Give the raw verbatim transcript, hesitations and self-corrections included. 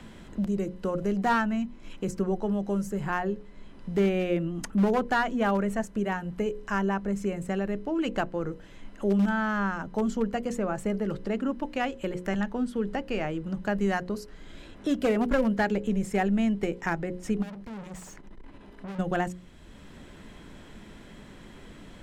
director del D A M E, estuvo como concejal de Bogotá y ahora es aspirante a la presidencia de la República por una consulta que se va a hacer de los tres grupos que hay. Él está en la consulta, que hay unos candidatos, y queremos preguntarle inicialmente a Betsy Martínez, no, con las